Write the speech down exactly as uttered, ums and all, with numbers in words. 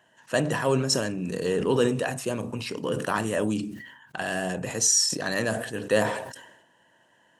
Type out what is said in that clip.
فانت حاول مثلا آه، الاوضه اللي انت قاعد فيها ما تكونش اضاءتها عاليه قوي، آه، بحيث يعني عينك ترتاح.